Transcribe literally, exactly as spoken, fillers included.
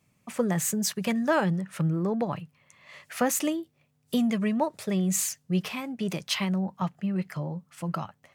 powerful lessons we can learn from the little boy. Firstly, in the remote place, we can be that channel of miracle for God.